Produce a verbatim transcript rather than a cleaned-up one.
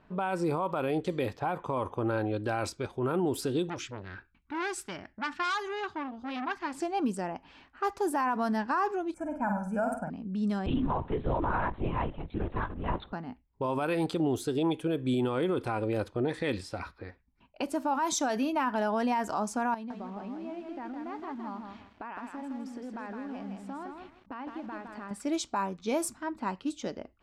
بعضی‌ها برای اینکه بهتر کار کنن یا درس بخونن موسیقی گوش میدن. درسته و فقط روی خلق و خوی ما تاثیر نمیذاره، حتی ضربان قلب رو میتونه کم و زیاد کنه، بینایی، حافظه و مهارت حرکتی رو تقویت کنه. باور اینکه موسیقی میتونه بینایی رو تقویت کنه خیلی سخته. اتفاقا شادی نقل قولی از آثار آیین بهایی میاره که در اون نه تنها بر اثر موسیقی بر روح انسان بلکه بر تاثیرش بر جسم هم تاکید شده.